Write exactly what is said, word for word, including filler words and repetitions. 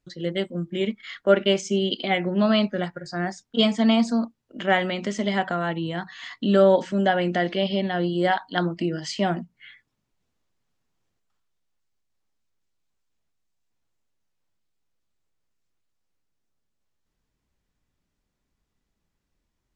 imposibles de cumplir, porque si en algún momento las personas piensan eso, realmente se les acabaría lo fundamental que es en la vida la motivación.